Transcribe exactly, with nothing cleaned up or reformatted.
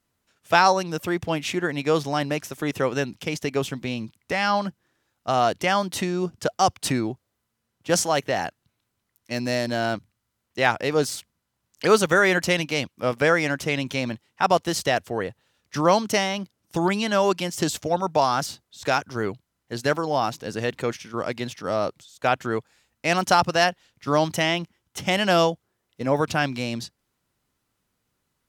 fouling the three-point shooter, and he goes to the line, makes the free throw. Then K-State goes from being down, uh, down two to up two, just like that. And then, uh, yeah, it was it was a very entertaining game, a very entertaining game. And how about this stat for you? Jerome Tang, three and oh against his former boss, Scott Drew, has never lost as a head coach against uh, Scott Drew. And on top of that, Jerome Tang, ten and oh in overtime games